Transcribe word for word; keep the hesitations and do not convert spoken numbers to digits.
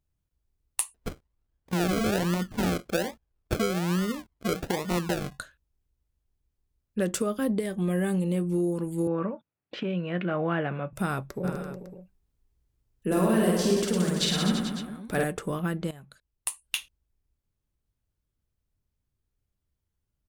Muranga mapatpat tye inyim lutwak adek. Latwak adek ma rangine buruburu tye inget lawala mapatpat. Lawala tye tung acam pa latwak adek.